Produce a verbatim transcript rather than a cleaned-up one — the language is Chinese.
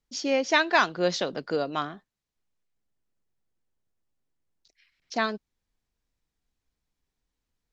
一些香港歌手的歌吗？像